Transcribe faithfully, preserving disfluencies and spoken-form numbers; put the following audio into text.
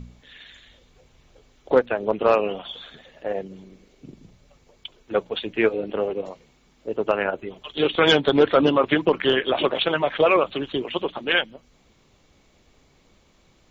cuesta encontrar eh, lo positivo dentro de lo esto tan negativo. Yo extraño entender también, Martín, porque las ocasiones más claras las tuvisteis vosotros también, ¿no?